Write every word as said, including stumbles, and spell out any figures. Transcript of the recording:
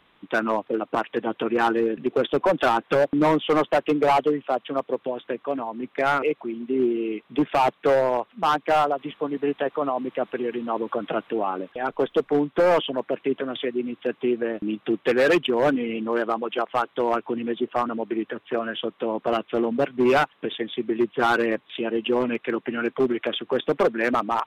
per la parte datoriale di questo contratto, non sono stati in grado di farci una proposta economica e quindi di fatto manca la disponibilità economica per il rinnovo contrattuale. E a questo punto sono partite una serie di iniziative in tutte le regioni. Noi avevamo già fatto alcuni mesi fa una mobilitazione sotto Palazzo Lombardia per sensibilizzare sia Regione che l'opinione pubblica su questo problema, ma